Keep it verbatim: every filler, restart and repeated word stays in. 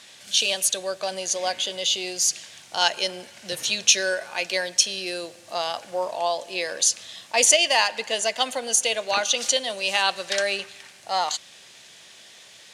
chance to work on these election issues uh, in the future, I guarantee you uh, we're all ears. I say that because I come from the state of Washington, and we have a very uh,